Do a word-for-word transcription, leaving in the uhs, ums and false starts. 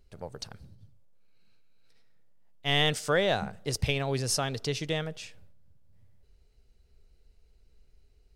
over time. And Freya, is pain always a sign of tissue damage?